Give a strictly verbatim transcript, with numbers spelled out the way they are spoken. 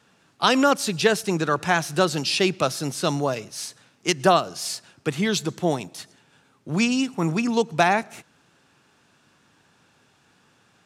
I'm not suggesting that our past doesn't shape us in some ways. It does. But here's the point. We, when we look back,